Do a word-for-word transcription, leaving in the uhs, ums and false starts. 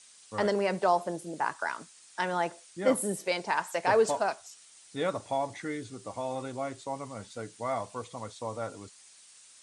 Right. And then we have dolphins in the background. I'm like, yeah. this is fantastic. The I was pa- hooked. Yeah, the palm trees with the holiday lights on them. I was like, wow, first time I saw that, it was